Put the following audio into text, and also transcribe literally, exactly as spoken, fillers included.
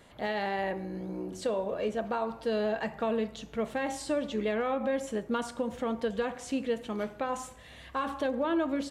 Um, so it's about uh, a college professor, Julia Roberts, that must confront a dark secret from her past after one of her